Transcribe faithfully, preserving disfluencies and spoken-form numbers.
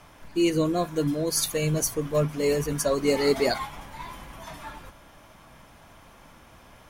He is one of the most famous football players in Saudi Arabia.